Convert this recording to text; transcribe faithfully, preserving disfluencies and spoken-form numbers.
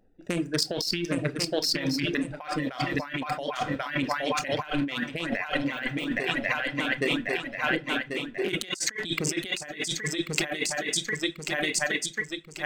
I think this whole season, this whole season, we've been talking about climbing culture, climbing culture, and how do you maintain that, how do you maintain that, how do you maintain that, how do you maintain that. It gets tricky because it gets, because it gets, because it gets, because it gets, because it gets, because it gets,